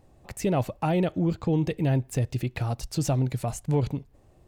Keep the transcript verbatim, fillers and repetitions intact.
Aktien auf einer Urkunde in ein Zertifikat zusammengefasst wurden.